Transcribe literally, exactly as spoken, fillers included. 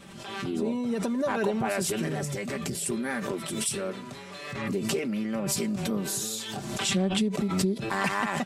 Digo, sí, ya también a comparación del Azteca, que es una construcción de qué, mil novecientos ChatGPT. Ah,